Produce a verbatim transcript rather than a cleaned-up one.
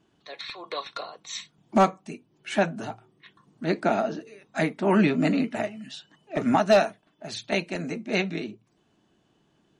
that food of God's. Bhakti, Shraddha. Because I told you many times, a mother has taken the baby